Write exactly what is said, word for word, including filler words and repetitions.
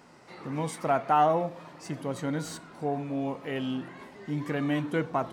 Hemos tratado situaciones como el incremento de patrocinio